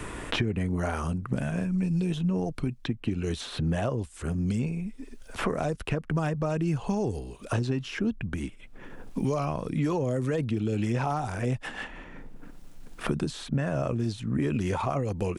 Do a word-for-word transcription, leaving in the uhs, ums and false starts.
Turning round, I mean, there's no particular smell from me, for I've kept my body whole, as it should be, while you're regularly high. For the smell is really horrible